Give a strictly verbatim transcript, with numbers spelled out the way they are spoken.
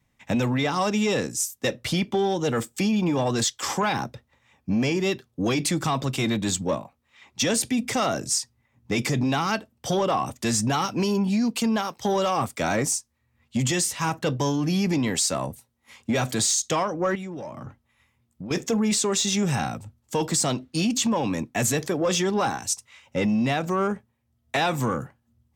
And the reality is that people that are feeding you all this crap made it way too complicated as well. Just because they could not pull it off does not mean you cannot pull it off, guys. You just have to believe in yourself. You have to start where you are with the resources you have, focus on each moment as if it was your last, and never, ever,